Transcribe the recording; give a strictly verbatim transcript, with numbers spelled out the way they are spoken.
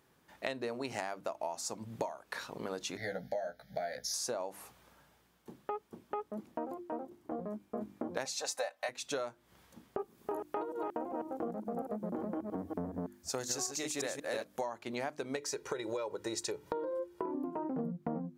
And then we have the awesome bark. Let me let you hear the bark by itself. That's just that extra. So it just gives you that, that bark, and you have to mix it pretty well with these two.